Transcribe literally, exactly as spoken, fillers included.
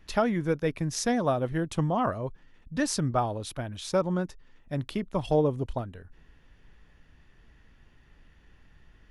tell you that they can sail out of here tomorrow, disembowel a Spanish settlement, and keep the whole of the plunder.